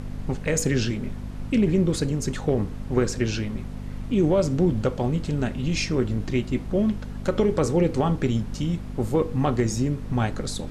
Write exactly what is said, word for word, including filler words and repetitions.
в S-режиме или Windows одиннадцать Home в S-режиме. И у вас будет дополнительно еще один третий пункт, который позволит вам перейти в магазин Microsoft.